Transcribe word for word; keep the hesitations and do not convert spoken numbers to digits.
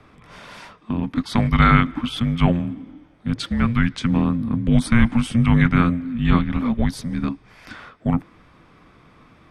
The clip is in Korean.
어, 백성들의 불순종의 측면도 있지만 모세의 불순종에 대한 이야기를 하고 있습니다. 오늘